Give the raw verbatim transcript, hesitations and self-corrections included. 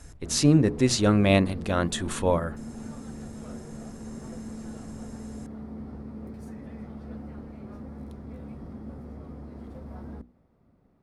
It seemed that this young man had gone too far.